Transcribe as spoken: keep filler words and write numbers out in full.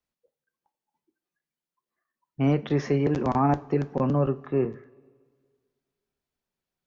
மேற்றிசையில் வானத்தில் பொன்னொருக்கு